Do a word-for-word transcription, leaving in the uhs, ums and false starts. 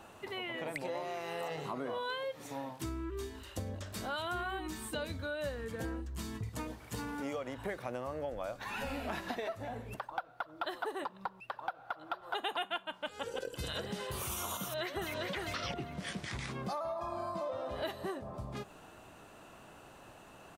그래 먹어. 밥을. 어. 아, so good. 이거 리필 가능한 건가요?